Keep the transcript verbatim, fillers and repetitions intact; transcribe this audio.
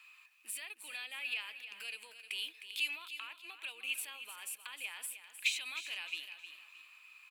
जर कुणाला यात गर्वोक्ती किंवा आत्मप्रौढीचा वास आल्यास क्षमा करावी.